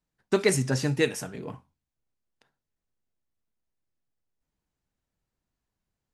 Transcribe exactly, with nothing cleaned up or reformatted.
¿Tú qué situación tienes, amigo?